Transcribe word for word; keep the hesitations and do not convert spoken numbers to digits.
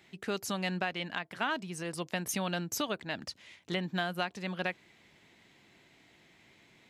die Kürzungen bei den Agrardieselsubventionen zurücknimmt. Lindner sagte dem Redakteur